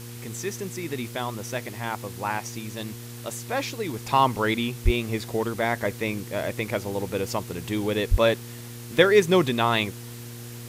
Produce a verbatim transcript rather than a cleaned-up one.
consistency that he found the second half of last season, especially with Tom Brady being his quarterback, I think uh, I think has a little bit of something to do with it. But there is no denying